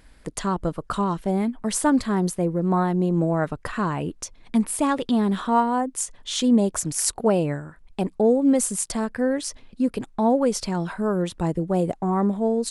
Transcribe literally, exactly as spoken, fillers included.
the top of a coffin, or sometimes they remind me more of a kite. And Sally Ann Hod's, she makes them square. And old Missus Tucker's, you can always tell hers by the way the armholes